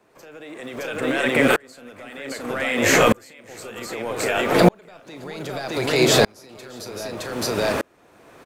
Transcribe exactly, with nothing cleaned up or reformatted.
And you've got a dramatic increase in the dynamic range of the samples that you can look at. And what about the range of applications in terms of that? In terms of that?